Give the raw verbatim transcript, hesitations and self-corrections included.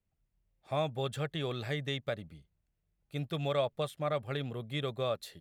ହଁ ବୋଝଟି ଓହ୍ଲାଇ ଦେଇ ପାରିବି, କିନ୍ତୁ ମୋର ଅପସ୍ମାର ଭଳି ମୃଗୀ ରୋଗ ଅଛି ।